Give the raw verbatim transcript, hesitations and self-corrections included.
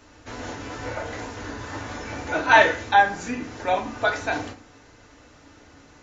Hi, I'm Z from Pakistan.